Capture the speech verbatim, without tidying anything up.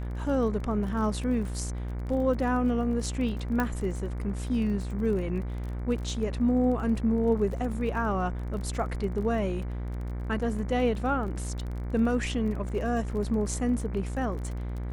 hurled upon the house roofs, bore down along the street masses of confused ruin, which yet more and more with every hour obstructed the way, and as the day advanced, the motion of the earth was more sensibly felt,